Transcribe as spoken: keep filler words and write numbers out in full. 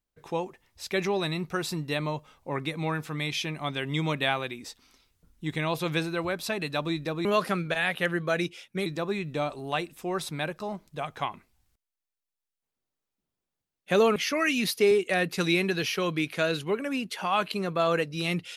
quote, schedule an in-person demo or get more information on their new modalities. You can also visit their website at w w w. Welcome back, everybody. w w w dot lightforce medical dot com. Hello, and make sure you stay uh, till the end of the show because we're going to be talking about at the end